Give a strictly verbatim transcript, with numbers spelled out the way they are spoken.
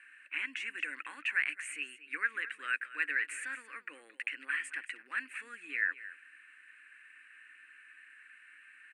And Juvederm Ultra X C, your lip look, whether it's subtle or bold, can last up to one full year.